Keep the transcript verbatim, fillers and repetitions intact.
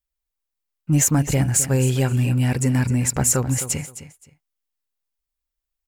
несмотря на свои явные неординарные способности.